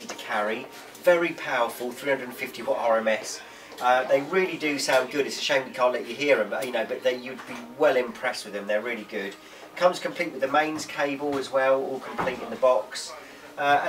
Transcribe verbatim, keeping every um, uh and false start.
to carry, very powerful, three hundred and fifty watt R M S. Uh, they really do sound good. It's a shame we can't let you hear them, but you know, but they, you'd be well impressed with them. They're really good. Comes complete with the mains cable as well, all complete in the box. Uh,